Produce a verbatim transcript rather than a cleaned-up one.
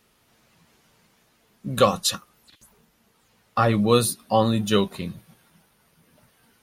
Gotcha. I was only joking.